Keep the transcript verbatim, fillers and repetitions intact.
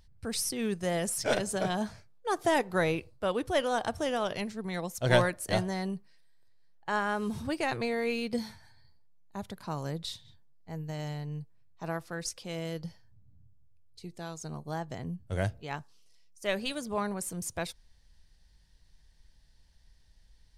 pursue this because uh, not that great. But we played a lot. I played a lot of intramural sports, okay. yeah. and then um, we got married after college, and then had our first kid two thousand eleven. Okay. Yeah. So he was born with some special.